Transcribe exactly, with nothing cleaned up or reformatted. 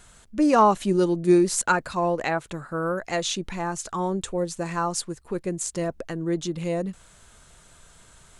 "Be off, you little goose," I called after her as she passed on towards the house with quickened step and rigid head.